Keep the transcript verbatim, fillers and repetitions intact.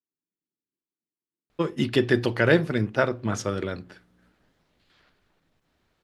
Y que te tocará enfrentar más adelante.